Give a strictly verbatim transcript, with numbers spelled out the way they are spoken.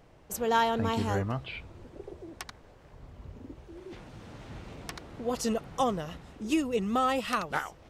Rely on my help. Thank you very much. What an honor! You in my house. Now,